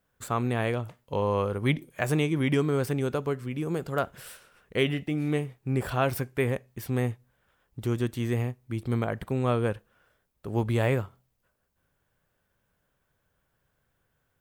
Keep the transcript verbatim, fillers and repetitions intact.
सामने आएगा। और वीडियो ऐसा नहीं है कि वीडियो में वैसा नहीं होता, बट वीडियो में थोड़ा एडिटिंग में निखार सकते हैं। इसमें जो जो चीज़ें हैं बीच में मैं अटकूँगा अगर, तो वो भी आएगा।